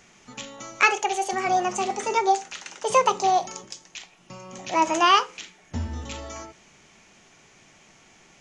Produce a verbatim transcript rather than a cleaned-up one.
아직도 bisa lima hari enam saya pesan dong guys. Tisu take waza ne.